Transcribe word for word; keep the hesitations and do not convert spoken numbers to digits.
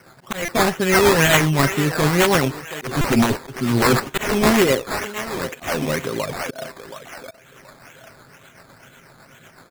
Fascinating, and I want you to send me a link. This is the most, this is the worst thing yet. Like, I like it like that.